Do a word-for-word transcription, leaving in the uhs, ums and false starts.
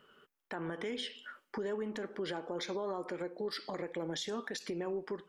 Tanmateix, podeu interposar qualsevol altre recurs o reclamació que estimeu oportú.